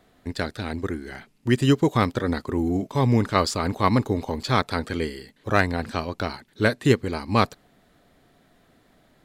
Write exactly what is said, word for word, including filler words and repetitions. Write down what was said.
จากทหารเรือวิทยุเพื่อความตระหนักรู้ข้อมูลข่าวสารความมั่นคงของชาติทางทะเลรายงานข่าวอากาศและเทียบเวลามาตร